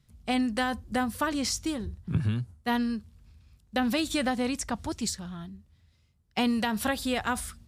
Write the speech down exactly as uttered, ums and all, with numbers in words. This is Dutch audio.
En dat, dan val je stil. Mm-hmm. Dan, dan weet je dat er iets kapot is gegaan. En dan vraag je je af,